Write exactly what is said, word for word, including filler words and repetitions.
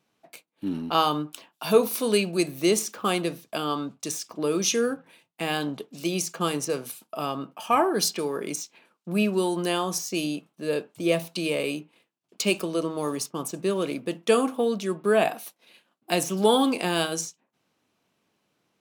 Mhm. Um, hopefully, with this kind of, um, disclosure and these kinds of, um, horror stories, we will now see the the FDA take a little more responsibility, but don't hold your breath. As long as